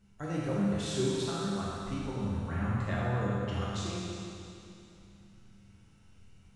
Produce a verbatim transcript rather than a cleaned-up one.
Are they going to suicide like the people in the Round Tower of the Galaxy?